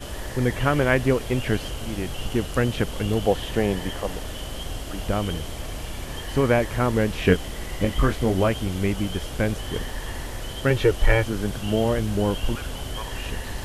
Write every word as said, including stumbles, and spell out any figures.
When the common ideal interests needed to give friendship a noble strain become predominant, so that comradeship and personal liking may be dispensed with, friendship passes into more and more personal relationships.